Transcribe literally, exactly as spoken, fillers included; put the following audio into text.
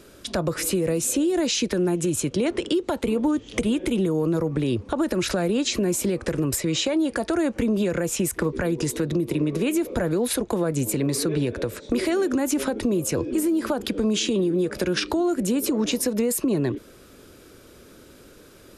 В штабах всей России рассчитан на десять лет и потребует три триллиона рублей. Об этом шла речь на селекторном совещании, которое премьер российского правительства Дмитрий Медведев провел с руководителями субъектов. Михаил Игнатьев отметил, из-за нехватки помещений в некоторых школах дети учатся в две смены.